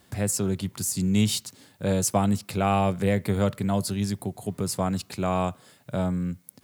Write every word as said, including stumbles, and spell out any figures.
Pässe oder gibt es sie nicht. Äh, es war nicht klar, wer gehört genau zur Risikogruppe. Es war nicht klar, ähm,